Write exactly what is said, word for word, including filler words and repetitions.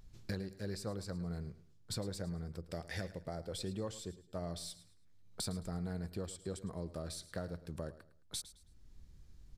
Eli, eli se oli semmoinen, se oli semmoinen tota, helppo päätös. Ja jos sitten taas sanotaan näin, että jos, jos me oltaisiin käytetty vaikka